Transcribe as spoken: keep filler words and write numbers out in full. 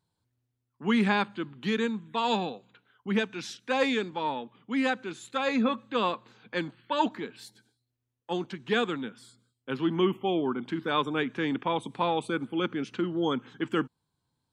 We have to get involved. We have to stay involved. We have to stay hooked up and focused on togetherness as we move forward in two thousand eighteen. Apostle Paul said in Philippians two one, if there